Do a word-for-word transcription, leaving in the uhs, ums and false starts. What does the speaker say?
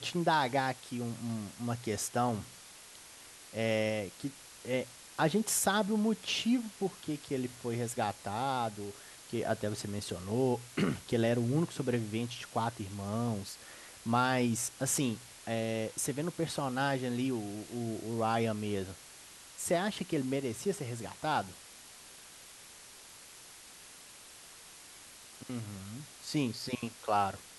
te indagar aqui um, um, uma questão é, que é, a gente sabe o motivo por que, que ele foi resgatado, que até você mencionou, que ele era o único sobrevivente de quatro irmãos, mas, assim, é, você vê no personagem ali, o, o, o Ryan mesmo, você acha que ele merecia ser resgatado? Uhum. Sim, sim, claro.